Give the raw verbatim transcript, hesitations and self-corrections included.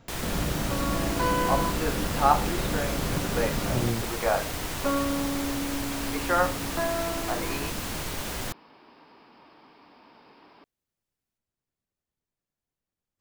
Up to the top three strings in the bass. Mm-hmm. So we got C sharp, an E,